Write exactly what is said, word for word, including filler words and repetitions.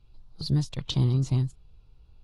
was Mister Channing's hands.